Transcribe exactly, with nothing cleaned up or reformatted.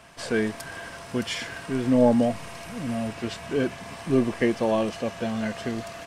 see, which is normal. You know, just it lubricates a lot of stuff down there too.